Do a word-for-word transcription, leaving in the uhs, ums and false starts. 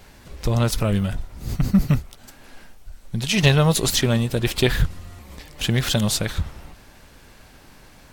To hned spravíme. My totiž nejsme moc ostřílení tady v těch přímých přenosech.